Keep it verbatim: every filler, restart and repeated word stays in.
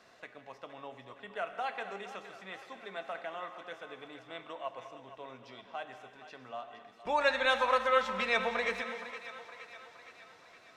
când postăm un nou videoclip, iar dacă doriți să susțineți suplimentar canalul, puteți să deveniți membru apăsând butonul Join. Haideți să trecem la episod. Bună dimineața, fraților, și bine v-am regăsit!